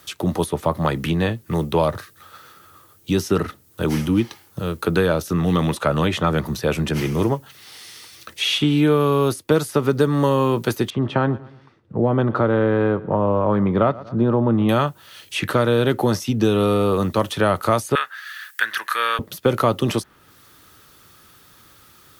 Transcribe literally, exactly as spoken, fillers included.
și cum pot să o fac mai bine, nu doar yes sir, I will do it, că de-aia sunt mult mai mulți ca noi și nu avem cum să-i ajungem din urmă. Și uh, sper să vedem uh, peste cinci ani oameni care uh, au emigrat din România și care reconsideră întoarcerea acasă, pentru că sper că atunci o să